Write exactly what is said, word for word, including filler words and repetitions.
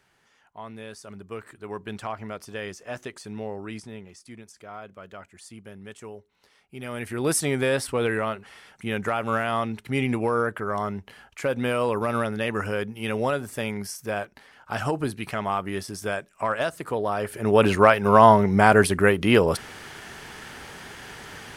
on this. I mean, the book that we've been talking about today is Ethics and Moral Reasoning, A Student's Guide by Doctor C. Ben Mitchell. You know, and if you're listening to this, whether you're on, you know, driving around, commuting to work, or on a treadmill, or running around the neighborhood, you know, one of the things that I hope has become obvious is that our ethical life and what is right and wrong matters a great deal.